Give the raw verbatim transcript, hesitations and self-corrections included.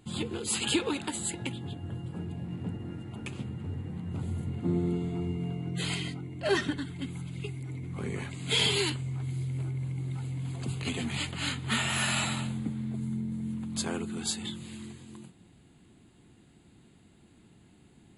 Yo no sé qué voy a hacer. Oye, míreme. ¿Sabe lo que va a hacer?